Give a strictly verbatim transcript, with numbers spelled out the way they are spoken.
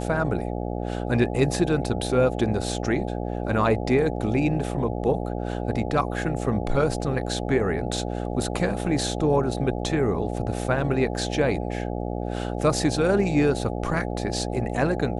family, and an incident observed in the street, an idea gleaned from a book, a deduction from personal experience, was carefully stored as material for the family exchange. Thus his early years of practice in elegant